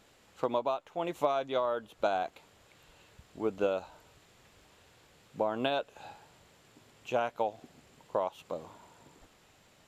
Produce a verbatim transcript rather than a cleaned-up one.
from about twenty-five yards back with the Barnett Jackal crossbow.